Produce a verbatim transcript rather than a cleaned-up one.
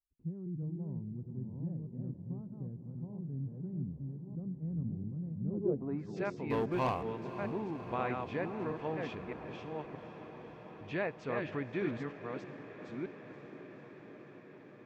carried along with the jet in a process called entrainment. Some animals, notably cephalopods, move by jet propulsion. Jets are produced